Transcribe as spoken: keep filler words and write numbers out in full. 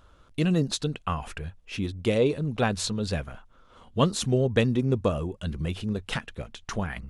In an instant after, she is gay and gladsome as ever, once more bending the bow and making the catgut twang.